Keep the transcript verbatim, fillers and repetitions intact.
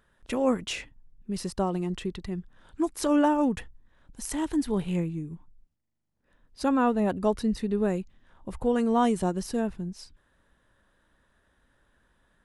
"George," Missus Darling entreated him, "not so loud. The servants will hear you." Somehow they had got into the way of calling Liza the servants.